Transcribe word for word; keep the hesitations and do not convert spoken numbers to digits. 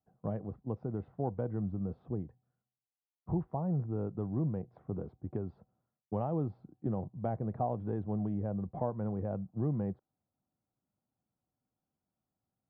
right? With, let's say there's four bedrooms in this suite. Who finds the, the roommates for this? Because when I was, you know, back in the college days when we had an apartment and we had roommates,